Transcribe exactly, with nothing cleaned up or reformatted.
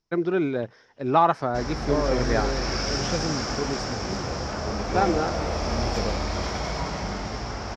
دول ال- اللي اعرف اجيب فيهم اه شغل يعني يعني. مش لازم تقول اسمه لا لا.